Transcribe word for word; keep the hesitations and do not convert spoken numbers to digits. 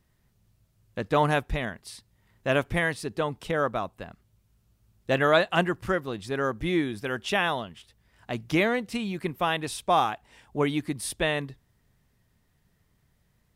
that don't have parents, that have parents that don't care about them, that are underprivileged, that are abused, that are challenged. I guarantee you can find a spot where you could spend